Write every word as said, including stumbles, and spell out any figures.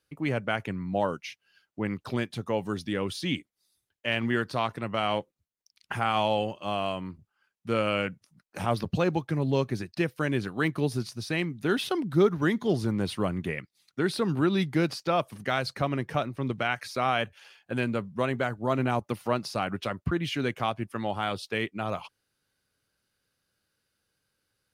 think we had back in March when Clint took over as the O C. And we were talking about how um, the how's the playbook going to look? Is it different? Is it wrinkles? It's the same. There's some good wrinkles in this run game. There's some really good stuff of guys coming and cutting from the backside, and then the running back running out the front side, which I'm pretty sure they copied from Ohio State. Not a